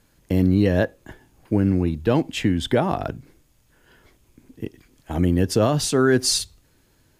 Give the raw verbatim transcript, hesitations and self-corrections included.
And yet, when we don't choose God, it, I mean, it's us or it's